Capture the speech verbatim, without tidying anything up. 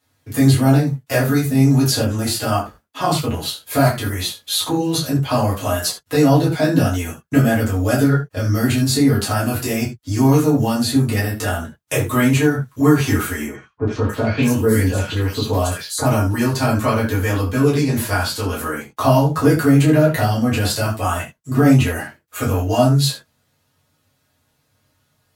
things running, everything would suddenly stop. Hospitals, factories, schools, and power plants, they all depend on you. No matter the weather, emergency, or time of day, you're the ones who get it done. At Grainger, we're here for you with professional-grade industrial supplies. Count on real-time product availability and fast delivery. Call, click Grainger dot com, or just stop by. Grainger, for the ones